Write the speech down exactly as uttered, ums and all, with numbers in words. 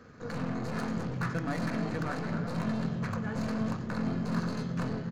sir mic के बाद